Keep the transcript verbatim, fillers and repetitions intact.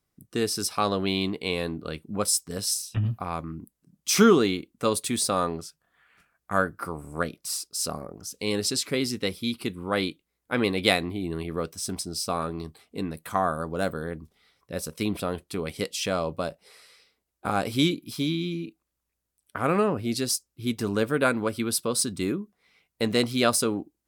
This Is Halloween and like What's This? Mm-hmm. Um, truly, those two songs are great songs, and it's just crazy that he could write. I mean, again, he you know he wrote the Simpsons song in, in the car or whatever, and that's a theme song to a hit show. But uh, he he, I don't know. He just he delivered on what he was supposed to do, and then he also